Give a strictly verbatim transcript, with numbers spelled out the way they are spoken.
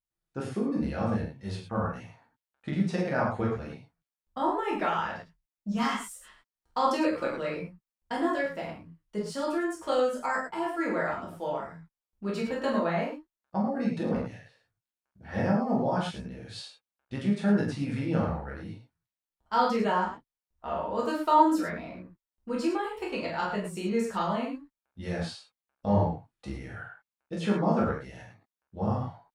The food in the oven is burning. Could you take it out quickly? Oh my god. Yes, I'll do it quickly. Another thing, the children's clothes are everywhere on the floor. Would you put them away? I'm already doing it. Hey, I want to watch the news. Did you turn the T V on already? I'll do that. Oh, the phone's ringing. Would you mind picking it up and see who's calling? Yes. Oh, dear. It's your mother again. Wow.